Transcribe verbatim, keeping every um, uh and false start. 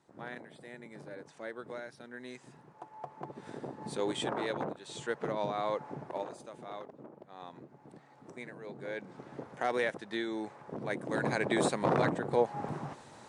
My understanding is that it's fiberglass underneath, so we should be able to just strip it all out, all the stuff out, um, clean it real good. Probably have to do, like, learn how to do some electrical.